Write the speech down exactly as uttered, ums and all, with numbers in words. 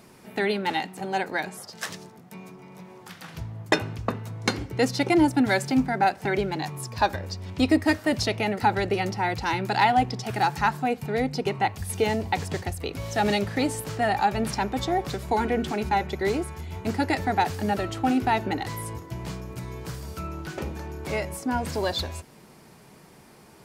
thirty minutes and let it roast. This chicken has been roasting for about thirty minutes, covered. You could cook the chicken covered the entire time, but I like to take it off halfway through to get that skin extra crispy. So I'm gonna increase the oven's temperature to four hundred twenty-five degrees and cook it for about another twenty-five minutes. It smells delicious.